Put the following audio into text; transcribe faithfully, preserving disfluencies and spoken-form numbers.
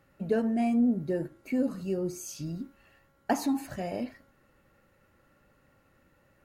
du domaine de Curiosy à son frère.